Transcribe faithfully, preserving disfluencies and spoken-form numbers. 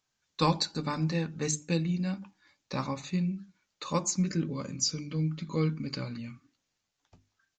Dort gewann der Westberliner daraufhin trotz Mittelohrentzündung die Goldmedaille.